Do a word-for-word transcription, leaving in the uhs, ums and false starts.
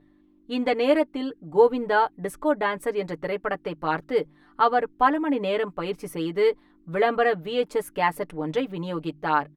இந்த நேரத்தில், Govinda disco dancer என்ற திரைப்படத்தைப் பார்த்து, அவர் பல மணி நேரம் பயிற்சி செய்து, விளம்பர வி எச் எஸ் கேசட் ஒன்றை விநியோகித்தார்.